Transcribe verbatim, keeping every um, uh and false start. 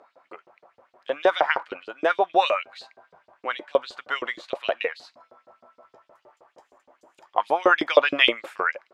Good. It never happens. It never works when it comes to building stuff like this. I've already got a name for it.